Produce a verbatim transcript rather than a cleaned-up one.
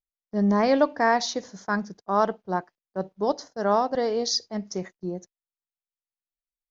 De nije lokaasje ferfangt it âlde plak, dat bot feroudere is en tichtgiet.